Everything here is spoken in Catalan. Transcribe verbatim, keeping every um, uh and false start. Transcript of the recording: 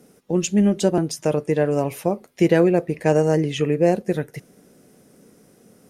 Uns minuts abans de retirar-ho del foc, tireu-hi la picada d'all i julivert i rectifiqueu.